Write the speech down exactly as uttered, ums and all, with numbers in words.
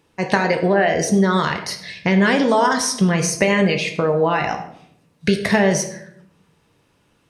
I thought it was not. And I lost my Spanish for a while because